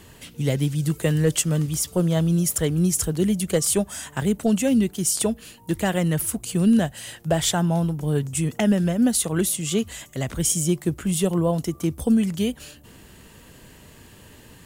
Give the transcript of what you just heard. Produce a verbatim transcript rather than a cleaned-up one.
Il a David Luchman, vice-premier ministre et ministre de l'Éducation, a répondu à une question de Karen Foukyun, Bacha, membre du M M M, sur le sujet. Elle a précisé que plusieurs lois ont été promulguées